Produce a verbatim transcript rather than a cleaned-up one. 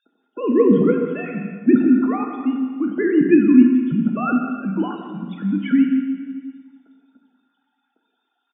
While Rose read the thing, Missus Crosby was very busily picking buds and blossoms from the tree.